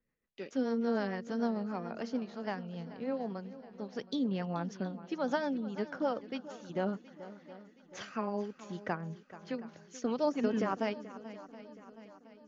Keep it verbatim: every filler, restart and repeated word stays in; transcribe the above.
对，真的欸，真的很好玩。而且你说两年，因为我们都是一年完成，基本上你的课被挤得超级干，就什么东西都夹在